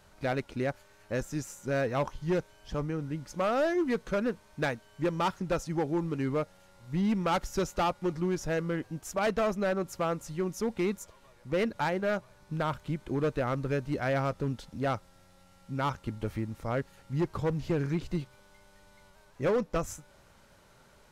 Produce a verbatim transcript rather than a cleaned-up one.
Kleine Claire. Es ist äh, ja auch hier, schauen wir uns links mal, wir können, nein, wir machen das Überholmanöver, wie Max Verstappen und Lewis Hamilton zweitausendeinundzwanzig, und so geht's, wenn einer nachgibt oder der andere die Eier hat und ja, nachgibt auf jeden Fall. Wir kommen hier richtig, ja, und das